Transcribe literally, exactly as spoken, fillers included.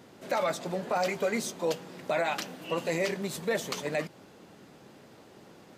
Estabas como un pajarito arisco para proteger mis besos en la...